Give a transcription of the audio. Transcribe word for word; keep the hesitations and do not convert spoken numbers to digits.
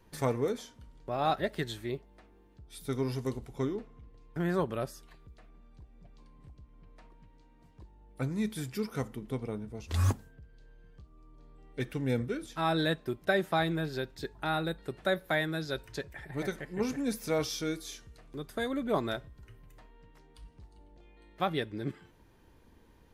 Otwarłeś? A jakie drzwi? Z tego różowego pokoju? Tam jest obraz. A nie, to jest dziurka w dół. Dobra, nieważne. Ej, tu miałem być? Ale tutaj fajne rzeczy, ale tutaj fajne rzeczy. Wojtek, możesz mnie straszyć? No twoje ulubione. Dwa w jednym.